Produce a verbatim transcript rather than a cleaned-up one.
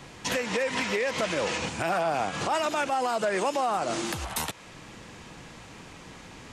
Tem David Guetta, meu. Olha mais balada aí, vambora.